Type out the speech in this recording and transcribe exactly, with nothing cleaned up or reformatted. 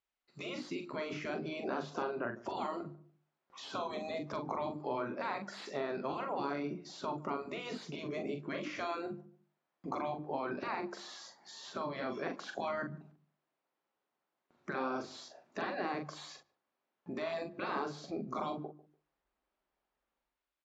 this equation in a standard form. So we need to group all x and all y. So from this given equation, group all x. So we have x squared plus ten x, then plus group